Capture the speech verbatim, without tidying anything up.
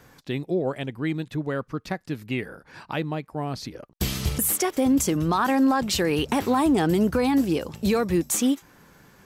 or an agreement to wear protective gear. I'm Mike Gracia. Step into modern luxury at Langham in Grandview. Your boutique